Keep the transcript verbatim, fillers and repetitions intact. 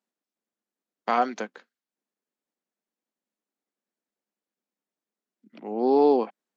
فهمتك. أوه!